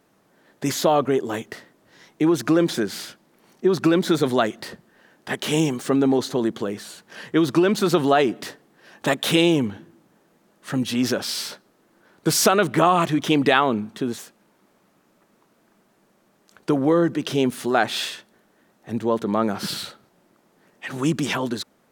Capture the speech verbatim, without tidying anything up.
they saw a great light. It was glimpses. It was glimpses of light that came from the most holy place. It was glimpses of light that came from Jesus, the Son of God who came down to this. The Word became flesh and dwelt among us, and we beheld his